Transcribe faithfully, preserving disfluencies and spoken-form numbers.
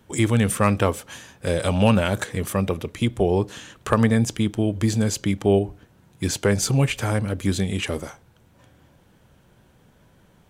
even in front of uh, a monarch, in front of the people, prominent people, business people, you spend so much time abusing each other.